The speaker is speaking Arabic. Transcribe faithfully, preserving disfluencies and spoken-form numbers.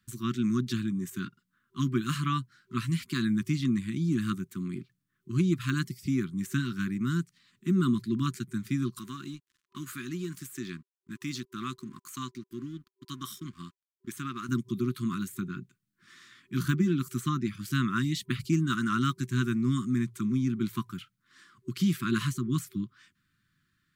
الصغار الموجه للنساء، أو بالأحرى رح نحكي عن النتيجة النهائية لهذا التمويل، وهي بحالات كثير نساء غارمات إما مطلوبات للتنفيذ القضائي أو فعلياً في السجن نتيجة تراكم أقساط القروض وتضخمها بسبب عدم قدرتهم على السداد. الخبير الاقتصادي حسام عايش بيحكي لنا عن علاقة هذا النوع من التمويل بالفقر، وكيف على حسب وصفه